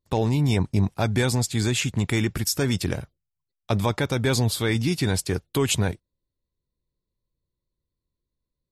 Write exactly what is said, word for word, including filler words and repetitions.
выполнением им обязанностей защитника или представителя. Адвокат обязан в своей деятельности точно